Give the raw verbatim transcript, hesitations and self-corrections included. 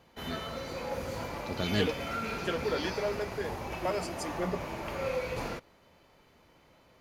Totalmente. Qué locura, literalmente pagas el cincuenta.